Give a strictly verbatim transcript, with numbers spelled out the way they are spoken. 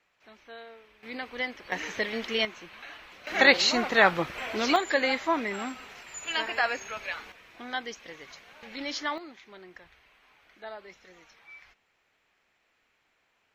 Să vină curentul ca să servim clienții. Trec și întreabă. Normal că le e foame, nu? Până la cât aveți program? Până la doisprezece. Vine și la unu și mănâncă. Da, la doisprezece.